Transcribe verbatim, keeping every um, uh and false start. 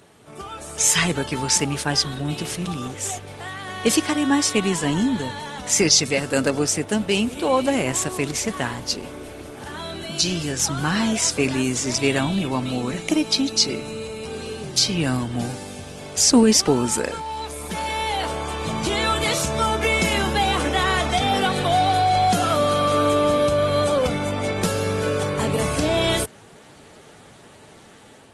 Saiba que você me faz muito feliz. E ficarei mais feliz ainda se eu estiver dando a você também toda essa felicidade. Dias mais felizes virão, meu amor, acredite. Te amo, sua esposa.